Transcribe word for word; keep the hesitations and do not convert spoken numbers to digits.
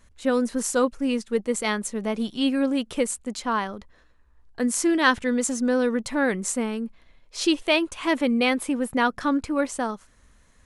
Jones was so pleased with this answer that he eagerly kissed the child, and soon after Missus Miller returned, saying she thanked heaven Nancy was now come to herself.